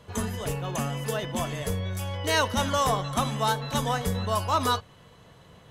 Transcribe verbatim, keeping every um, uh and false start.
คนสวยก็ว่าสวยบ่แล้วแนวคำโลกคำหวานคำอ้อยบอกว่ามัก